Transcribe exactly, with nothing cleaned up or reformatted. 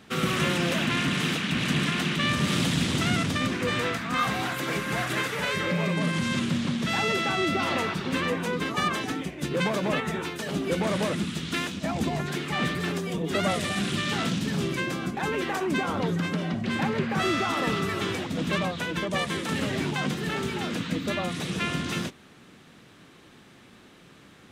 Bora, bora. Bora, bora. Você vai. Ela está ligada. Ela está ligada. Você vai, você vai. Você vai.